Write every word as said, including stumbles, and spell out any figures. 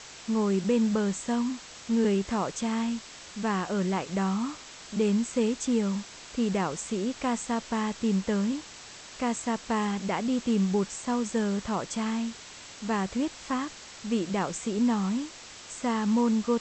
ngồi bên bờ sông, người thọ trai, và ở lại đó. Đến xế chiều, thì đạo sĩ Kassapa tìm tới. Kassapa đã đi tìm Bụt sau giờ thọ trai, và thuyết pháp. Vị đạo sĩ nói, Sa môn Gotama